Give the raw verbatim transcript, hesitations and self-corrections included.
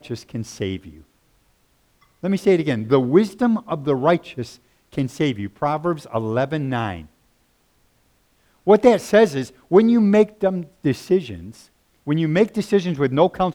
just can save you. Let me say it again. The wisdom of the righteous can save you. Proverbs eleven nine. What that says is when you make dumb decisions, when you make decisions with no counsel